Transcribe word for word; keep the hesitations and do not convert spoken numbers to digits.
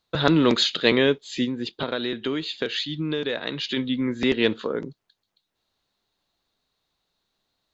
Handlungsstränge ziehen sich parallel durch verschiedene der einstündigen Serienfolgen.